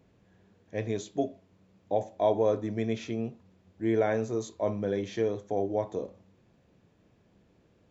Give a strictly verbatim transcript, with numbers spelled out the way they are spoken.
and he spoke of our diminishing reliance on Malaysia for water